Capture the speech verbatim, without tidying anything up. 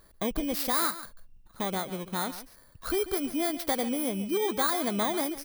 Open the sock, called out Little Klaus. Creep in here instead of me and you'll die in a moment.